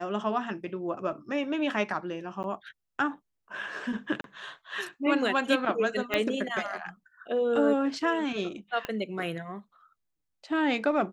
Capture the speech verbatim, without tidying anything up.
แล้วเขาก็หันไปดูอะแบบไม่ไม่มีใครกลับเลยแล้วเขาก็อ้าวไม่มันเหมือนมันจะที่แบบคุยมันกัจะนไปรู้สึกนี่นาแปลกๆอะเออเออใช่ เราเป็นเด็กใหม่เนาะใช่ก็แบบ